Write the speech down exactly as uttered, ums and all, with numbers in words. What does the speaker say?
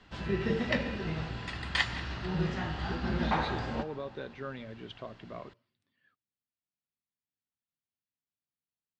It's all about that journey I just talked about.